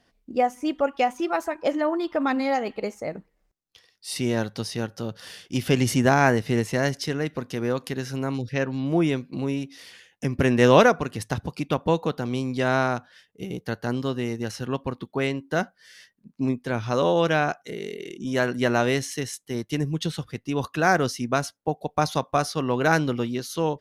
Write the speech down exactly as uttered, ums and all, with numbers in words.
Y así, porque así vas a es la única manera de crecer. Cierto, cierto. Y felicidades, felicidades, Shirley, porque veo que eres una mujer muy, em, muy emprendedora, porque estás poquito a poco también ya eh, tratando de, de hacerlo por tu cuenta, muy trabajadora eh, y, a, y a la vez este, tienes muchos objetivos claros y vas poco paso a paso lográndolo y eso